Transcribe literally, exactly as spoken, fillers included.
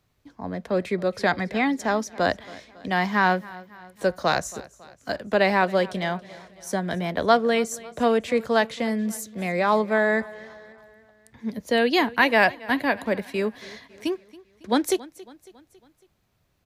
All my poetry books are at my parents' house, but, you know, I have the class, uh, but I have, like, you know, some Amanda Lovelace poetry collections, Mary Oliver. So, yeah, I got, I got quite a few. I think once it...